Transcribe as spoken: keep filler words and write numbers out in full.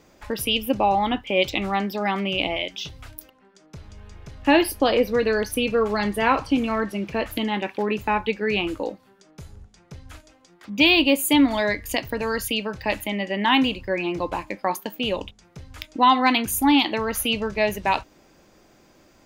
receives the ball on a pitch and runs around the edge. Post play is where the receiver runs out ten yards and cuts in at a forty-five degree angle. Dig is similar except for the receiver cuts in at a ninety degree angle back across the field. While running slant, the receiver goes about